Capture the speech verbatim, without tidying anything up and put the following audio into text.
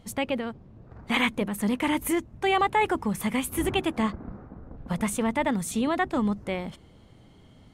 したけど、ララッテはそれからずっと邪馬台国を探し続けてた。私はただの神話だと思って